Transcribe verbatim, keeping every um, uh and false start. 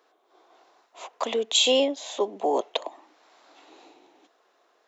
включи субботу